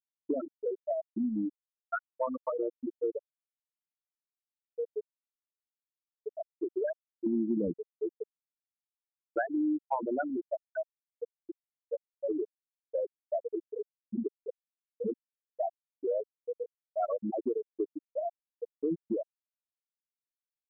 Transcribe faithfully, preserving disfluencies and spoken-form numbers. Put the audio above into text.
ولی کاملا مشخص قرار نگرفته بود.